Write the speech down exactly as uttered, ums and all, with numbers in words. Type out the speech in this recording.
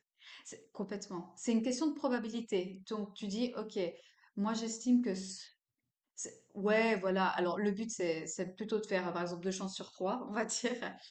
C'est- complètement. C'est une question de probabilité. Donc tu dis, ok, moi j'estime que c'est- ouais, voilà. Alors, le but, c'est, c'est plutôt de faire, par exemple, deux chances sur trois, on va dire.